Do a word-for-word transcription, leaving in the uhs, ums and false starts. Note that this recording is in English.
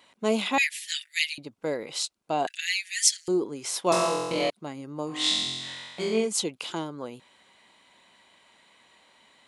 My heart felt ready to burst, but I resolutely swallowed back my emotion and answered calmly,